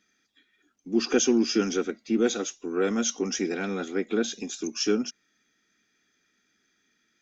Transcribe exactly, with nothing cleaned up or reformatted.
Busca solucions efectives als problemes considerant les regles, instruccions